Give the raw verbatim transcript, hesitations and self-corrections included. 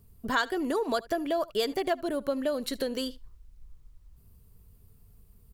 భాగంను మొత్తంలో ఎంత డబ్బు రూపంలో ఉంచుతుంది?